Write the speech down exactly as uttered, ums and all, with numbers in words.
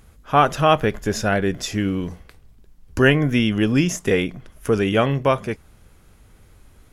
Hot Topic decided to bring the release date for the Young Buck